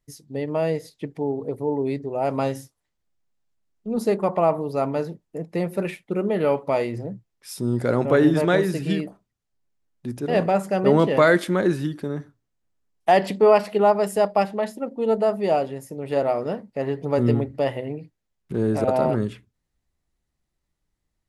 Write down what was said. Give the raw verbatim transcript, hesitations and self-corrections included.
bem mais, tipo, evoluído lá, mas não sei qual a palavra usar, mas tem infraestrutura melhor o país, né? Sim, cara, é um Então a gente país vai mais rico, conseguir. É, literalmente. É uma basicamente é. parte mais rica, né? É, tipo, eu acho que lá vai ser a parte mais tranquila da viagem, assim, no geral, né? Que a gente não vai ter muito Sim, perrengue. é, Ah, exatamente.